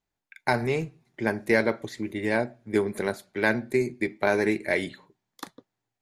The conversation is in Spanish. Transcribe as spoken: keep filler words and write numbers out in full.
Anne plantea la posibilidad de un trasplante de padre a hijo.